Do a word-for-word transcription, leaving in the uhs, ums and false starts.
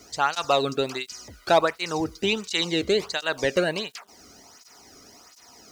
చాలా బాగుంటుంది. కాబట్టి నువ్వు టీమ్ చేంజ్ అయితే చాలా బెటర్ అని